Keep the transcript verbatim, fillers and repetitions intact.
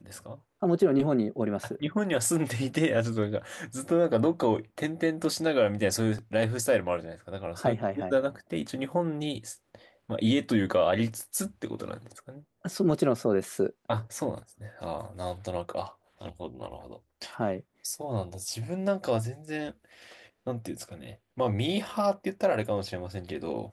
ですか？あ、もちろん日本におります。日本には住んでいて、あ、ちょっとなんか、ずっとなんかどっかを転々としながらみたいな、そういうライフスタイルもあるじゃないですか。だからそはういうこといはいはい。じゃなくて、一応日本に、まあ、家というかありつつってことなんですかね。そう、もちろんそうです。あ、そうなんですね。ああ、なんとなく、あ、なるほど、なるほど。はい。そうなんだ。自分なんかは全然、なんていうんですかね。まあ、ミーハーって言ったらあれかもしれませんけど、